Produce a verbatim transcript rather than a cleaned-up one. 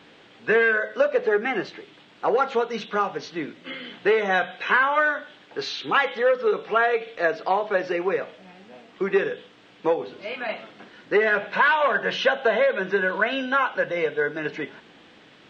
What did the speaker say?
Their, look at their ministry. Now watch what these prophets do. They have power to smite the earth with a plague as oft as they will. Who did it? Moses. Amen. They have power to shut the heavens and it rain not in the day of their ministry.